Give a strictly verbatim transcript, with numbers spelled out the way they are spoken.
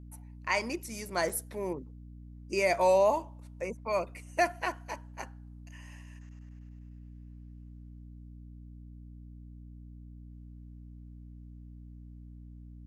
I need to use my spoon. Yeah, or a fork.